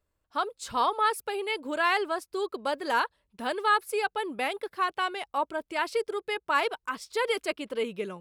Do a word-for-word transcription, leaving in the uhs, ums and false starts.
हम छओ मास पहिने घुरायल वस्तुक बदला धनवापसी अपन बैंक खातामे अप्रत्याशित रूपेँ पाबि आश्चर्यचकित रहि गेलहुँ।